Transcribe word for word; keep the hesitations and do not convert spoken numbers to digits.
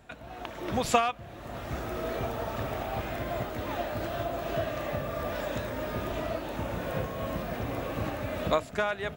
مصاب باسكال